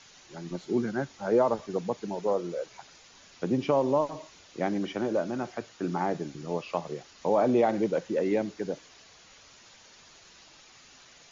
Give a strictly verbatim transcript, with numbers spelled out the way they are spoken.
يعني مسؤول هناك هيعرف يظبط لي موضوع الحجز. فدي ان شاء الله يعني مش هنقلق منها في حته الميعاد اللي هو الشهر. يعني هو قال لي يعني بيبقى في ايام كده